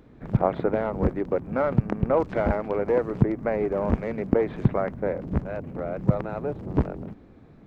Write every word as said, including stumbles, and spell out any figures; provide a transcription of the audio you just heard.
I'll sit down with you, but none, no time will it ever be made on any basis like that. That's right. Well, now listen.